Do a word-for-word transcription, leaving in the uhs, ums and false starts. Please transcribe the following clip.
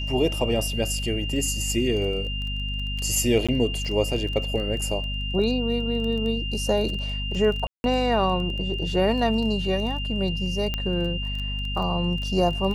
pourrais travailler en cybersécurité si c'est euh, si c'est remote, tu vois, ça, j'ai pas de problème avec ça. Oui, oui, oui, oui, oui. Et ça, je connais, euh, j'ai j'ai un ami nigérien qui me disait que euh, qu'il y a vraiment